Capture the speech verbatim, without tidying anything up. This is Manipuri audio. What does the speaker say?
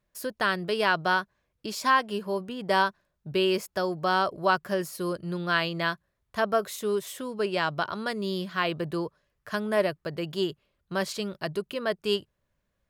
ꯁꯨ ꯇꯥꯟꯕ ꯌꯥꯕ, ꯏꯁꯥꯒꯤ ꯍꯣꯕꯤꯗ ꯕꯦꯖ ꯇꯧꯕ ꯋꯥꯈꯜꯁꯨ ꯅꯨꯡꯉꯥꯏꯅ ꯊꯕꯛꯁꯨ ꯁꯨꯕ ꯌꯥꯕ ꯑꯃꯅꯤ ꯍꯥꯏꯕꯗꯨ ꯈꯪꯅꯔꯛꯄꯗꯒꯤ ꯃꯁꯤꯡ ꯑꯗꯨꯛꯀꯤ ꯃꯇꯤꯛ